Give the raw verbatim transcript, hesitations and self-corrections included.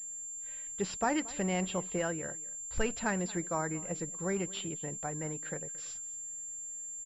Despite its financial failure, Playtime is regarded as a great achievement by many critics.